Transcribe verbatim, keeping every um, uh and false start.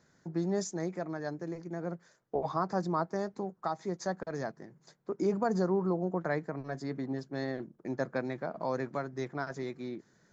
Business नहीं करना जानते, लेकिन अगर वो हाथ आजमाते हैं तो काफी अच्छा कर जाते हैं। तो एक बार जरूर लोगों को ट्राई करना चाहिए बिजनेस में इंटर करने का, और एक बार देखना चाहिए कि